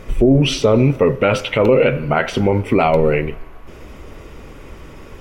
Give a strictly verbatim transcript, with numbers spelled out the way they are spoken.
Full sun for best color and maximum flowering.